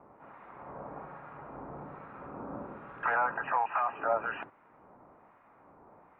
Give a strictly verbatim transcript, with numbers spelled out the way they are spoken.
Radar control, Foster, others.